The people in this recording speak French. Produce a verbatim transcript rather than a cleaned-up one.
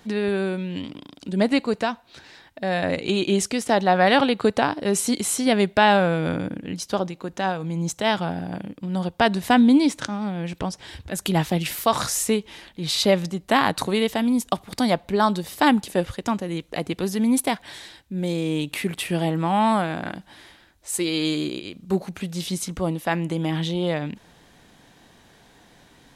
de, de mettre des quotas. Euh, et, et est-ce que ça a de la valeur, les quotas ? euh, si, S'il n'y avait pas euh, l'histoire des quotas au ministère, euh, on n'aurait pas de femmes ministres, hein, je pense. Parce qu'il a fallu forcer les chefs d'État à trouver des femmes ministres. Or, pourtant, il y a plein de femmes qui peuvent prétendre à des, à des postes de ministère. Mais culturellement, euh, c'est beaucoup plus difficile pour une femme d'émerger. Euh,